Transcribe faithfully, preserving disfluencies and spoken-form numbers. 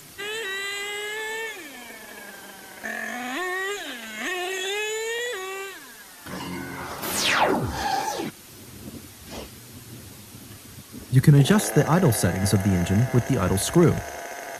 You can adjust the idle settings of the engine with the idle screw.